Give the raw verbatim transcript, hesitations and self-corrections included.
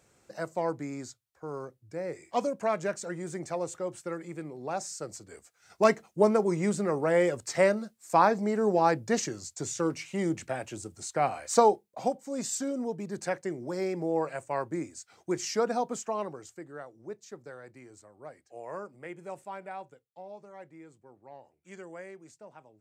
F R Bs per day. Other projects are using telescopes that are even less sensitive, like one that will use an array of ten five-meter wide dishes to search huge patches of the sky. So hopefully soon we'll be detecting way more F R Bs, which should help astronomers figure out which of their ideas are right. Or maybe they'll find out that all their ideas were wrong. Either way, we still have a